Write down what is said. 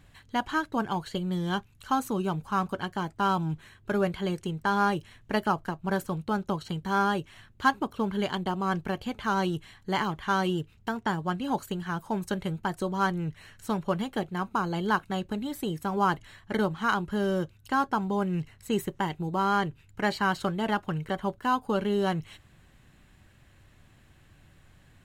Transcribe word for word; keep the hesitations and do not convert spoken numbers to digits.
และภาคตะวันออกเฉียงเหนือเข้าสู่หย่อมความกดอากาศต่ำบริเวณทะเลจีนใต้ประกอบกับมรสุมตะวันตกเฉียงใต้พัดปกคลุมทะเลอันดามันประเทศไทยและอ่าวไทยตั้งแต่วันที่หกสิงหาคมจนถึงปัจจุบันส่งผลให้เกิดน้ำป่าไหลหลากในพื้นที่สี่จังหวัดรวมห้าอำเภอเก้าตำบลสี่สิบแปดหมู่บ้านประชาชนได้รับผลกระทบเก้าครัวเรือน